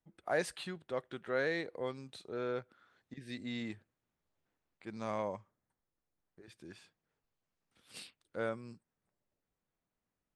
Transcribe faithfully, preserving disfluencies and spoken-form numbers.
Ice Cube, Doktor Dre und äh, Eazy-E. Genau, richtig. Ähm,